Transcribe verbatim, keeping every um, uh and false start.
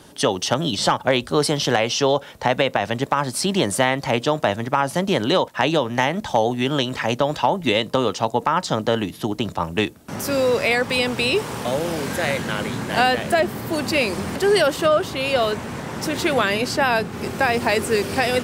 九成以上。而以各县市来说，台北百分之八十七点三，台中百分之八十三点六，还有南投、云林、台东、桃园都有超过八成的旅宿订房率。住 Airbnb 哦，在哪里？呃，在附近，就是有休息有出去玩一下，带孩子看，因为